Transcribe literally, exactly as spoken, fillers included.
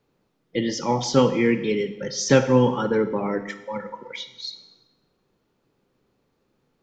It is also irrigated by several other large watercourses.